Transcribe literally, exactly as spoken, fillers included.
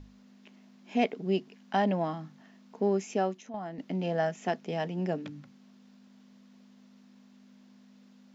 Hedwig Anuar, Koh Seow Chuan and Neila Sathyalingam.